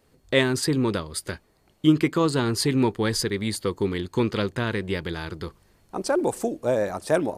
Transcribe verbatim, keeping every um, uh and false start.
È Anselmo d'Aosta. In che cosa Anselmo può essere visto come il contraltare di Abelardo? Anselmo fu, eh, Anselmo